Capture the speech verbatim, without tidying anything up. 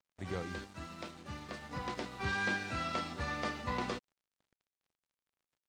ریایی.